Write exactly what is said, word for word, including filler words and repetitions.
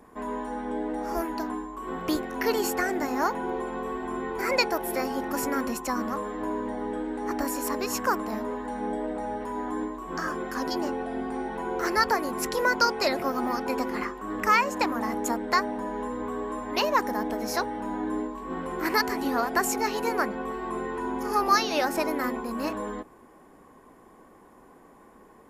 ほんとびっくりしたんだよ。なんで突然引っ越しなんてしちゃうの？私寂しかったよ。あ、鍵ね。あなたに付きまとってる子が持ってたから返してもらっちゃった。迷惑だったでしょ。あなたには私がいるのに思いを寄せるなんてね。